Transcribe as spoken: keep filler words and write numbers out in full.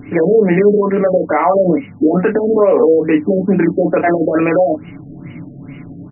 కానీ మిగిలిన రోజుల్లో కావాలని ఎంటర్టైన్ డెస్టినేషన్ రిపోర్టర్ అనే దాని మీద